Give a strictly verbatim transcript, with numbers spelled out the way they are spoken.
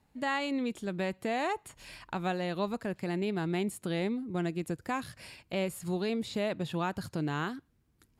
עדיין מתלבטת, אבל רוב הכלכלנים מהמיינסטרים, בוא נגיד זאת כך, סבורים שבשורה התחתונה,